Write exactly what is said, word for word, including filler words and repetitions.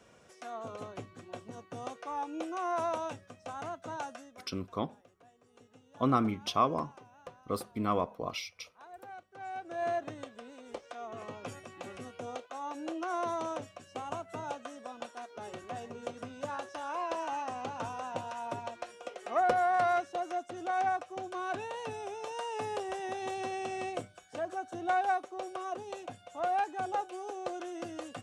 Dziewczynko. Ona milczała, rozpinała płaszcz.